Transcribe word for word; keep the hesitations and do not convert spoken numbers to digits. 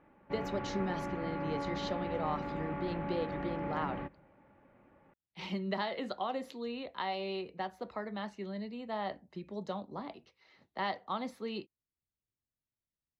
That's what true masculinity is. You're showing it off. You're being big. You're being loud. And that is honestly, I, that's the part of masculinity that people don't like. That honestly,